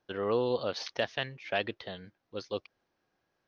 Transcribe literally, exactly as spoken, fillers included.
The role of Stefan Dragutin was located.